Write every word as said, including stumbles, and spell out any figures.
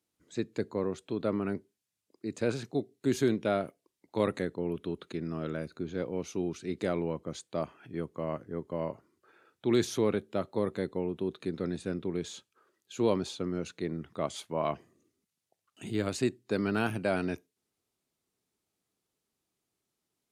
sitten korostuu tämmöinen itse asiassa kun kysyntää korkeakoulututkinnoille, että kyllä se osuus ikäluokasta, joka, joka tulisi suorittaa korkeakoulututkinto, niin sen tulisi Suomessa myöskin kasvaa. Ja sitten me nähdään, että